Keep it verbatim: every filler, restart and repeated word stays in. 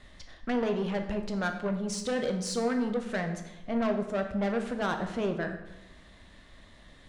My lady had picked him up when he stood in sore need of friends, and Oglethorpe never forgot a favour.